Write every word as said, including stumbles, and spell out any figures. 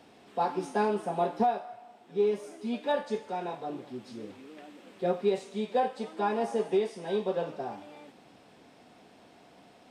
पाकिस्तान समर्थक ये स्टिकर चिपकाना बंद कीजिए, क्योंकि स्टिकर चिपकाने से देश नहीं बदलता।